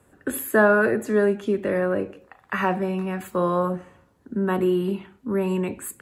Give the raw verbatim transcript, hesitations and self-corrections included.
So it's really cute. They're like having a full muddy rain experience.